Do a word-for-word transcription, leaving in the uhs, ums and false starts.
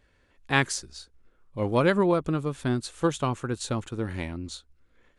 Axes, or whatever weapon of offense first offered itself to their hands,